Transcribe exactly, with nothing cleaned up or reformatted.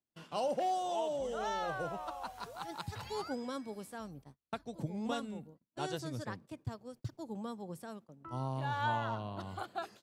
오호! 탁구 공만 보고 싸웁니다. 탁구 공만 보고. 나 자신 선수 라켓하고 탁구 공만 보고 싸울 겁니다. 아